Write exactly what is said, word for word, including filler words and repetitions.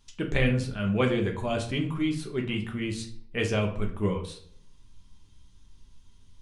depends on whether the cost increase or decrease as output grows.